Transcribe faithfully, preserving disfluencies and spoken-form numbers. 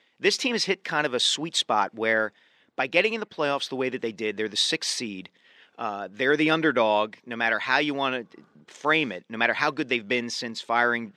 This team has hit kind of a sweet spot where by getting in the playoffs the way that they did, they're the sixth seed. Uh, they're the underdog, no matter how you want to frame it, no matter how good they've been since firing